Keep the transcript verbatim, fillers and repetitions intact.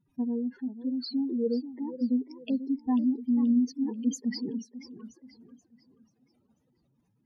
para la facturación directa del equipaje en la misma estación.